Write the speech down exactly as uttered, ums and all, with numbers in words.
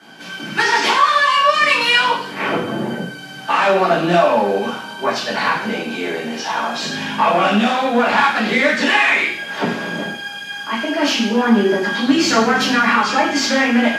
Missus Helen, I'm warning you! I want to know what's been happening here in this house. I want to know what happened here today! I think I should warn you that the police are watching our house right this very minute.